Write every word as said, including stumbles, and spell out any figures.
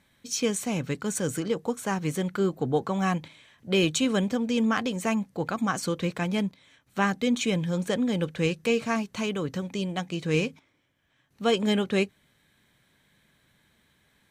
chia sẻ với cơ sở dữ liệu quốc gia về dân cư của Bộ Công an để truy vấn thông tin mã định danh của các mã số thuế cá nhân và tuyên truyền hướng dẫn người nộp thuế kê khai thay đổi thông tin đăng ký thuế. Vậy người nộp thuế